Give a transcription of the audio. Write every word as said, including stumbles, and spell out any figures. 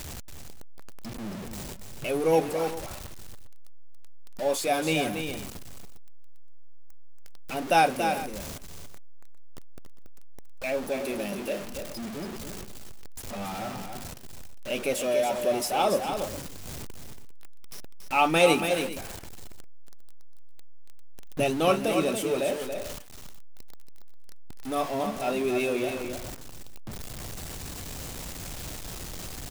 Europa, Oceanía, Antártida, es un continente. Ah, es que eso es actualizado. América, América. Del norte y del sur, ¿eh? No, oh, está dividido ya.